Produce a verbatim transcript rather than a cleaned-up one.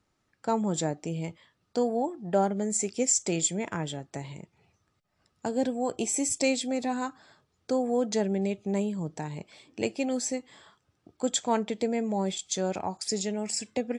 कम हो जाती है तो वो डॉर्मेंसी के स्टेज में आ जाता है। अगर वो इसी स्टेज में रहा तो वो जर्मिनेट नहीं होता है, लेकिन उसे कुछ क्वांटिटी में मॉइस्चर, ऑक्सीजन और सुटेबल